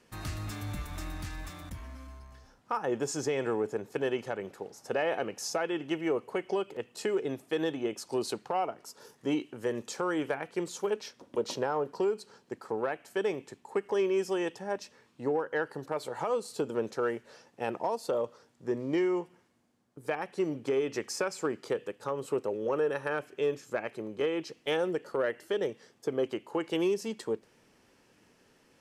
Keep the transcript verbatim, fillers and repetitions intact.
Hi, this is Andrew with Infinity Cutting Tools. Today I'm excited to give you a quick look at two Infinity exclusive products. The Venturi vacuum switch, which now includes the correct fitting to quickly and easily attach your air compressor hose to the Venturi, and also the new vacuum gauge accessory kit that comes with a one and a half inch vacuum gauge and the correct fitting to make it quick and easy to attach